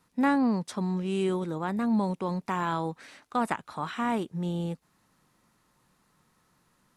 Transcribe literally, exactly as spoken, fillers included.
นั่งชมวิวหรือว่านั่งมองดวงดาวก็จะขอให้มี